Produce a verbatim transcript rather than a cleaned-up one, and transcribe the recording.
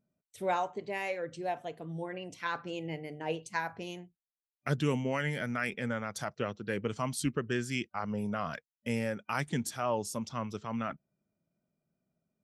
throughout the day, or do you have like a morning tapping and a night tapping? I do a morning, a night, and then I tap throughout the day. But if I'm super busy, I may not. And I can tell sometimes if I'm not